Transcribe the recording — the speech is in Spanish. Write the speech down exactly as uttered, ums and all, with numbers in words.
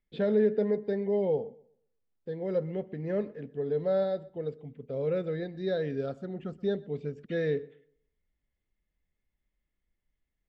Chale, yo también tengo, tengo la misma opinión. El problema con las computadoras de hoy en día y de hace muchos tiempos es que